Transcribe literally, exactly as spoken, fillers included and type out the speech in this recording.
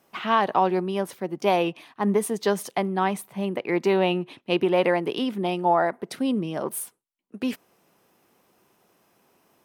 had all your meals for the day, and this is just a nice thing that you're doing maybe later in the evening or between meals. Before